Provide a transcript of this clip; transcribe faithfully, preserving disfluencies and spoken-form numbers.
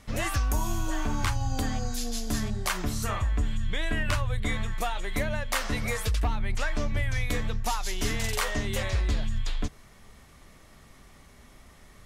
Nigga move some. Bend it over, get the poppin'. Girl, that bitch, you get the poppin'. Like on me, we get the poppin'. Yeah, yeah, yeah, yeah.